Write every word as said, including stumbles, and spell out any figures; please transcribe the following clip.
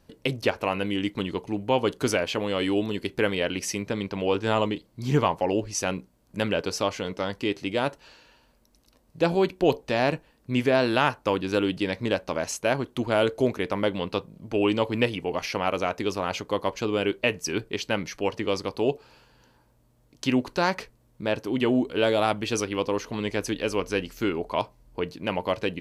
egyáltalán nem illik mondjuk a klubba, vagy közel sem olyan jó mondjuk egy Premier League szinten, mint a Moldinál, ami nyilvánvaló, hiszen nem lehet összehasonlítani két ligát, de hogy Potter, mivel látta, hogy az elődjének mi lett a veszte, hogy Tuchel konkrétan megmondta Bowleynak, hogy ne hívogassa már az átigazolásokkal kapcsolatban, mert ő edző, és nem sportigazgató, kirúgták, mert ugye legalábbis ez a hivatalos kommunikáció, hogy ez volt az egyik fő oka, hogy nem akart együtt